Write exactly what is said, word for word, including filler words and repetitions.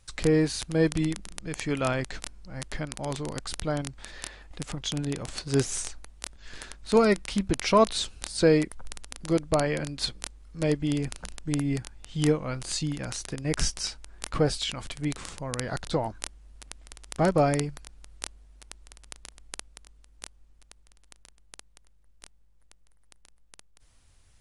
case, maybe if you like, I can also explain the functionality of this. So I keep it short, say goodbye, and maybe we hear and see as the next question of the week for Reaktor. Bye bye.